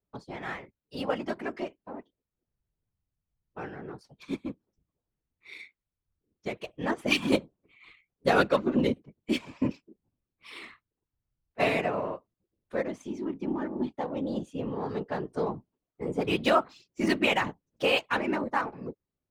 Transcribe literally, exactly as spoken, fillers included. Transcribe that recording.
emocional. Igualito creo que, a ver, bueno, no sé, ya que, no sé, ya me confundiste. Pero, pero sí, su último álbum está buenísimo, me encantó. En serio, yo, si supieras que a mí me gustaban